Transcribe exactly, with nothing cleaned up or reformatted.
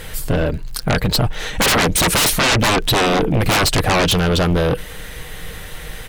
uh, Arkansas. Anyway, so fast forward to, to Macalester College, and I was on the